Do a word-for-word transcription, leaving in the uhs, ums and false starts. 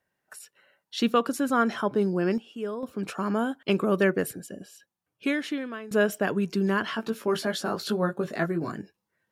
She focuses on helping women heal from trauma and grow their businesses. Here she reminds us that we do not have to force ourselves to work with everyone.